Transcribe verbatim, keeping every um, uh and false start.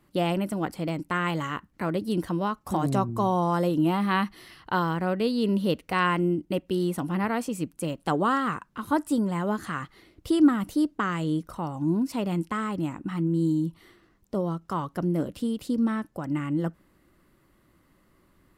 แย้งในจังหวัดชายแดนใต้ละเราได้ยินคำว่าขจก.อะไรอย่างเงี้ยฮะ เอ่อ เราได้ยินเหตุการณ์ในปีสองพันห้าร้อยสี่สิบเจ็ดแต่ว่าเอาข้อจริงแล้วอะค่ะที่มาที่ไปของชายแดนใต้เนี่ยมันมีตัวก่อกำเนิดที่ที่มากกว่านั้นแล้ว